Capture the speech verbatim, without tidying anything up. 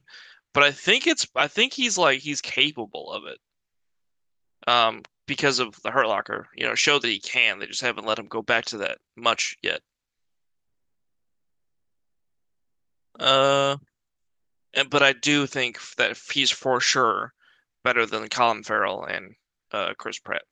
but I think it's I think he's like he's capable of it. Um, because of the Hurt Locker, you know, show that he can. They just haven't let him go back to that much yet. Uh, and but I do think that he's for sure better than Colin Farrell and uh Chris Pratt.